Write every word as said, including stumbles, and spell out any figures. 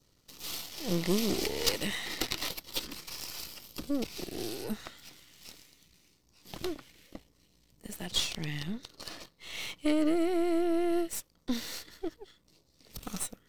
Good. Ooh. Is that shrimp? It is. Awesome.